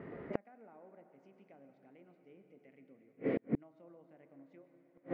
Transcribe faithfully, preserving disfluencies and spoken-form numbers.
Destacar la obra específica de los galenos de este territorio. No solo se reconoció